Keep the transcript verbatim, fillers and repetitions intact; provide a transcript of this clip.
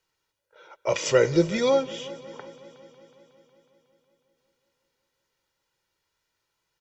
A friend of yours?